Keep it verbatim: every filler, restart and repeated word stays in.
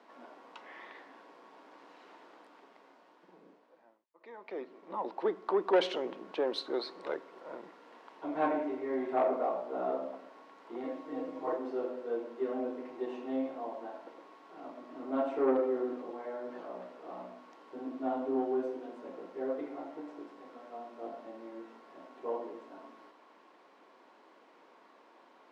Okay, okay. No, quick, quick question, James. Because like, um, I'm happy to hear you talk about uh, the importance of the dealing with the conditioning and all of that. Um, I'm not sure if you're aware of um, the Non-Dual Wisdom and Psychotherapy Conference that's been going on about ten years, twelve years now.